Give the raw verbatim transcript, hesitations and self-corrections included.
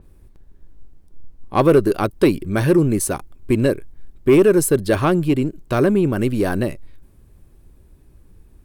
அவரது அத்தை மெஹர் உன் நிசா பின்னர் பேரரசர் ஜஹாங்கிரின் தலைமை மனைவியான.